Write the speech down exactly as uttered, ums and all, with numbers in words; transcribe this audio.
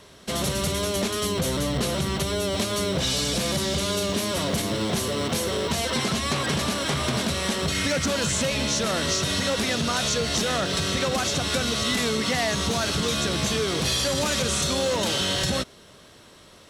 Think I'll join the same church. Think I'll be a macho jerk. Think I'll watch Top Gun with you. Yeah, and fly to Pluto too. Don't wanna go to school.